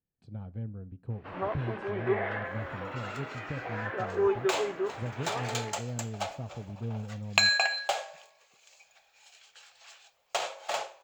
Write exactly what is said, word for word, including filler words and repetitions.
to November and be caught with the pants and nothing to do, which is definitely not going to happen. That's definitely the only other stuff we'll be doing. And um,